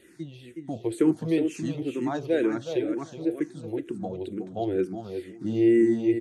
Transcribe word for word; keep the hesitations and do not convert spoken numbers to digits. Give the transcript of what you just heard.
Bom, por ser um filme antigo e tudo mais, velho, eu achei, eu achei os efeitos muito bons, muito bom mesmo. E